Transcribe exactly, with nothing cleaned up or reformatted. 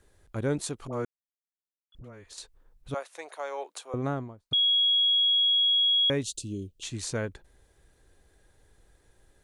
I don't suppose place, but I think I ought to allow myself engaged to you, she said.